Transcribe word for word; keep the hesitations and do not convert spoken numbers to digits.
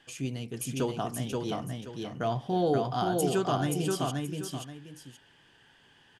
去那个济州岛那边，然后啊济州岛那济州岛那边其实